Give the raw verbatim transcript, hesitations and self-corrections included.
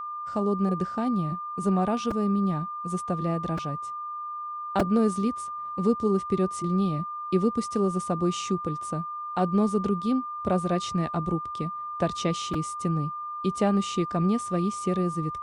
Холодное дыхание, замораживая меня, заставляя дрожать. Одно из лиц выплыло вперед сильнее и выпустило за собой щупальца, одно за другим прозрачные обрубки, торчащие из стены и тянущие ко мне свои серые завитки.